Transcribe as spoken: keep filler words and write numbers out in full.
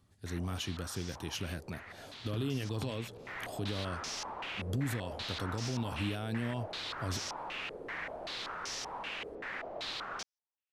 ez egy másik beszélgetés lehetne. De a lényeg az az, hogy a buza, tehát a gabona hiánya az